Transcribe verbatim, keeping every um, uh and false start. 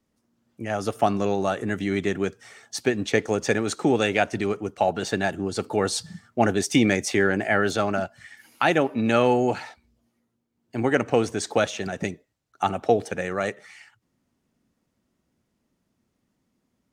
Yeah, it was a fun little uh, interview he did with Spittin' Chicklets, and it was cool they got to do it with Paul Bissonnette, who was, of course, one of his teammates here in Arizona. I don't know, and we're going to pose this question, I think, on a poll today, right?